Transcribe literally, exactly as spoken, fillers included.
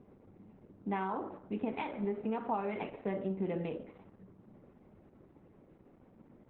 Now, we can add the Singaporean accent into the mix.